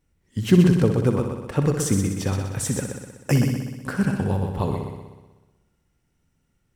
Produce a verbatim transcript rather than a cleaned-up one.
ꯌꯨꯝꯗ ꯇꯧꯒꯗꯕ ꯊꯕꯛꯁꯤꯡꯒꯤ ꯆꯥꯡ ꯑꯁꯤꯗ ꯑꯩ ꯈꯔ ꯑꯋꯥꯕ ꯐꯥꯎꯏ꯫